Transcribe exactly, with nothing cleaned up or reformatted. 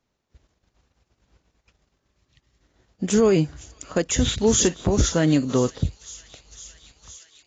джой хочу слушать пошлый анекдот